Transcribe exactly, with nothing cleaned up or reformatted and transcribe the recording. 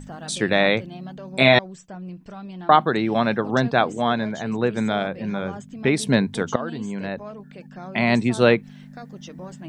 yesterday, and property wanted to rent out one and, and live in the in the basement or garden unit, and he's like,